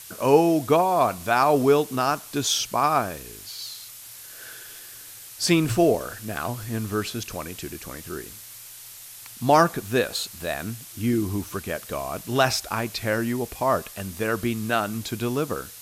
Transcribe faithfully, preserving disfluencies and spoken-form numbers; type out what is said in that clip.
O God, thou wilt not despise. Scene four, now in verses twenty-two to twenty-three. Mark this, then, you who forget God, lest I tear you apart, and there be none to deliver.